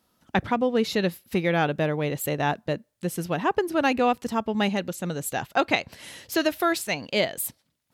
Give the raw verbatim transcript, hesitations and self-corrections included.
I probably should have figured out a better way to say that, but this is what happens when I go off the top of my head with some of the stuff. Okay. So the first thing is